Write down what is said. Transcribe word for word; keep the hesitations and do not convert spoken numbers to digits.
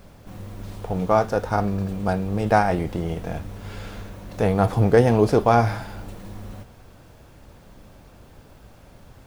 ผมก็จะทำมันไม่ได้อยู่ดีแต่แต่อย่างน้อยผมก็ยังรู้สึกว่า